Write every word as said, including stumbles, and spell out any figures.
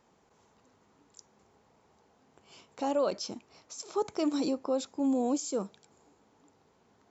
короче сфоткай мою кошку мусю